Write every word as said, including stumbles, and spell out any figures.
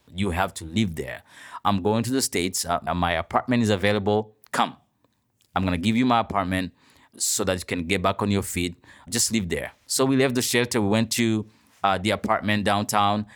You have to live there. I'm going to the States. Uh, my apartment is available. Come. I'm going to give you my apartment so that you can get back on your feet. Just live there. So we left the shelter. We went to uh, the apartment downtown.